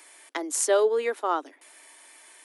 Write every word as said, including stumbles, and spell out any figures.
and so will your Father.